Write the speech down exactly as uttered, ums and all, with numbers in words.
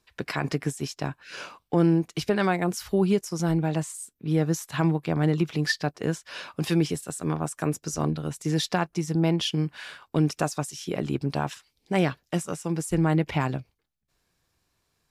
bekannte Gesichter. Und ich bin immer ganz froh, hier zu sein, weil das, wie ihr wisst, Hamburg ja meine Lieblingsstadt ist. Und für mich ist das immer was ganz Besonderes. Diese Stadt, diese Menschen und das, was ich hier erleben darf. Naja, es ist so ein bisschen meine Perle.